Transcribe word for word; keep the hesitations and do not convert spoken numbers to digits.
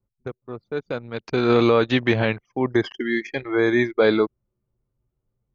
The process and methodology behind food distribution varies by location.